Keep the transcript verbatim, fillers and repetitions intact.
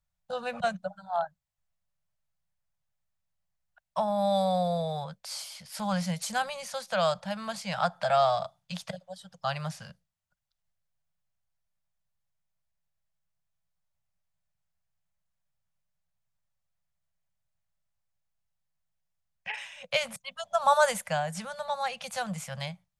都被闷的話、おー、ちそうですね。ちなみにそしたらタイムマシンあったら行きたい場所とかあります？え、自分のままですか？自分のまま行けちゃうんですよね。